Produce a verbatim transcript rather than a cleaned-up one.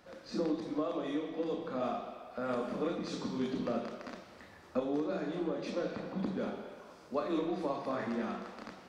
sida uu tilmaamayo qodobka faqradiisa koob iyo tobnaad awoodaha iyo waajibaadka guddiga waa in lagu faahfaahiyaa